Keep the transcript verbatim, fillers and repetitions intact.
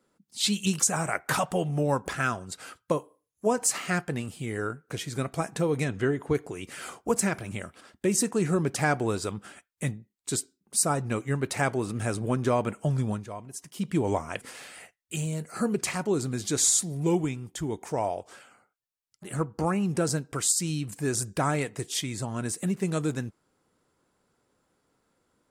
she ekes out a couple more pounds. But what's happening here, because she's going to plateau again very quickly, what's happening here? Basically, her metabolism, and just side note, your metabolism has one job and only one job, and it's to keep you alive. And her metabolism is just slowing to a crawl. Her brain doesn't perceive this diet that she's on as anything other than